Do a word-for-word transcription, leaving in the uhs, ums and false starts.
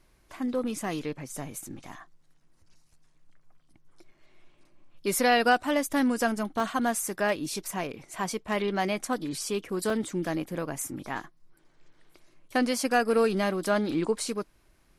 탄도미사일을 발사했습니다. 이스라엘과 팔레스타인 무장정파 하마스가 이십사일, 사십팔 일 만에 첫 일시 교전 중단에 들어갔습니다. 현지 시각으로 이날 오전 일곱 시부터